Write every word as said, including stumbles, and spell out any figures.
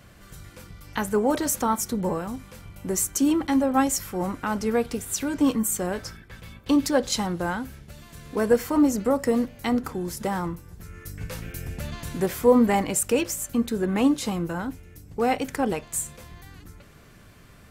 As the water starts to boil, the steam and the rice foam are directed through the insert into a chamber where the foam is broken and cools down. The foam then escapes into the main chamber where it collects.